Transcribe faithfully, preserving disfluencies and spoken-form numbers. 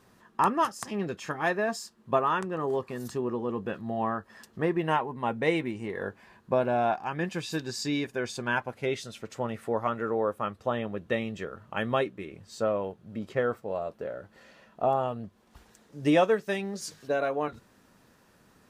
I'm not saying to try this, but I'm going to look into it a little bit more. Maybe not with my baby here, but uh, I'm interested to see if there's some applications for twenty-four hundred or if I'm playing with danger. I might be, so be careful out there. Um, the other things that I want...